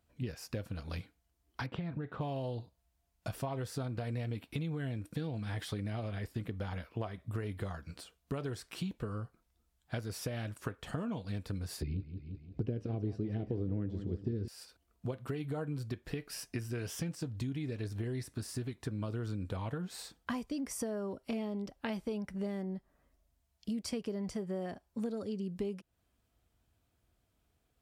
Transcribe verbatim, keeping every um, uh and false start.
Yes, definitely. I can't recall a father-son dynamic anywhere in film, actually, now that I think about it, like Grey Gardens. Brothers Keeper has a sad fraternal intimacy, but that's obviously apples and oranges with this. What Grey Gardens depicts is that a sense of duty that is very specific to mothers and daughters? I think so, and I think then you take it into the Little Edie Big